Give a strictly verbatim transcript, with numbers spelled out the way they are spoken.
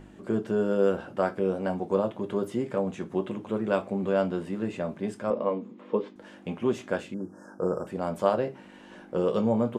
Cât dacă ne-am bucurat cu toții că au început lucrările acum doi ani de zile și am prins că am fost incluși ca și uh, finanțare, uh, în momentul